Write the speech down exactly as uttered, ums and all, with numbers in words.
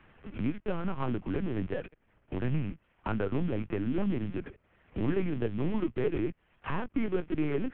இருட்டான ஹாலுக்குள்ள நுழைஞ்சாரு. உடனே அந்த ரூம் லைட் எல்லாம் எரிஞ்சது. உள்ள இருந்த நூறு பேரு ஹாப்பி பர்த்டேன்னு